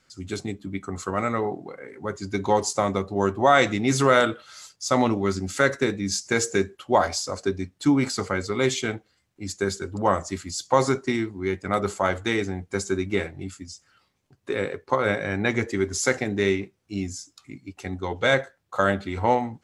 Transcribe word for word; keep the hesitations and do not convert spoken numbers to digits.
So we just need to be confirmed. I don't know what is the gold standard worldwide. In Israel, someone who was infected is tested twice. After the two weeks of isolation, he's tested once. If he's positive, we wait another five days and tested again. If he's uh, negative at the second day, he's, he can go back, currently home,